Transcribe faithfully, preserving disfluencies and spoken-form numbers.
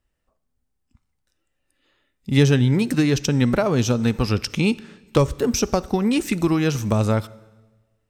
Jeżeli nigdy jeszcze nie brałeś żadnej pożyczki, to w tym przypadku nie figurujesz w bazach.